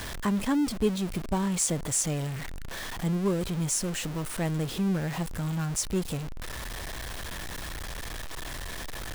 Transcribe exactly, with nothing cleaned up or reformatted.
"I'm come to bid you goodbye," said the sailor, and would, in his sociable, friendly humor, have gone on speaking.